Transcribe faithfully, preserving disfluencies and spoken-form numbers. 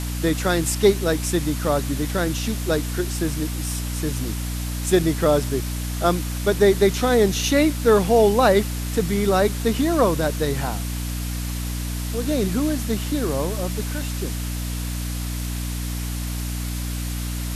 They try and skate like Sidney Crosby. They try and shoot like Sidney, Sidney, Sidney Crosby. Um, but they, they try and shape their whole life to be like the hero that they have. Well, again, who is the hero of the Christian?